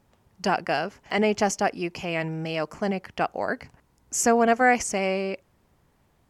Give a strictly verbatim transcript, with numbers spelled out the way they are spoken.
dot gov, N H S dot U K, and mayo clinic dot org. So whenever I say